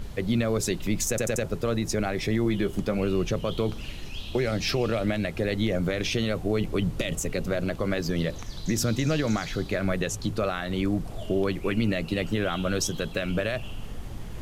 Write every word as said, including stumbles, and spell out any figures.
egy Ineos, egy Quick-Step, a tradicionálisan jó időfutamozó csapatok olyan sorral mennek el egy ilyen versenyre, hogy, hogy perceket vernek a mezőnyre. Viszont így nagyon máshogy kell majd ezt kitalálniuk, hogy, hogy mindenkinek nyilván van összetett embere,